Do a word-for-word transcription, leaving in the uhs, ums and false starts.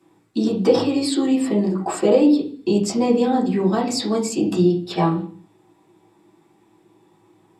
Yedda kra isurifen deg ufrag, yettnadi ad yuɣal s wansi i d-yekka.